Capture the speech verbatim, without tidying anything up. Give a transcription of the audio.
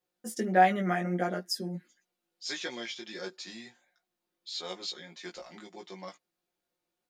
Was ist denn deine Meinung da dazu? Sicher möchte die I T serviceorientierte Angebote machen,